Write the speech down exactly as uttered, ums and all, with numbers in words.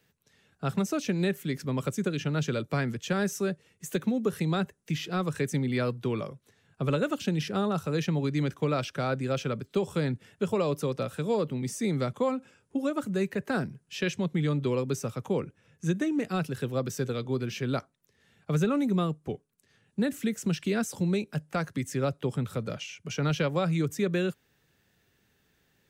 ההכנסות של נטפליקס במחצית הראשונה של אלפיים תשע עשרה הסתכמו בכמעט תשעה וחצי מיליארד דולר. אבל הרווח שנשאר לה אחרי שמורידים את כל ההשקעה האדירה שלה בתוכן וכל ההוצאות האחרות ומיסים והכל, הוא רווח די קטן, שש מאות מיליון דולר בסך הכל. זה די מעט לחברה בסדר הגודל שלה. אבל זה לא נגמר פה. נטפליקס משקיעה סכומי עתק ביצירת תוכן חדש. בשנה שעברה היא הוציאה בערך